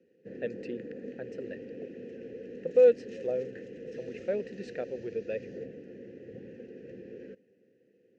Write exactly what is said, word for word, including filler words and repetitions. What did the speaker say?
empty and to let. The birds had flown, and we failed to discover whither they had gone.